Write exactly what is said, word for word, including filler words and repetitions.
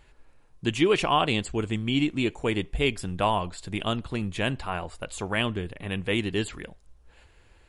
The Jewish audience would have immediately equated pigs and dogs to the unclean Gentiles that surrounded and invaded Israel.